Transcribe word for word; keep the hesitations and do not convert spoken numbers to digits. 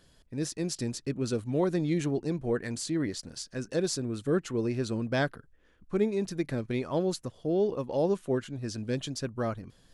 In this instance, it was of more than usual import and seriousness, as Edison was virtually his own backer, putting into the company almost the whole of all the fortune his inventions had brought him.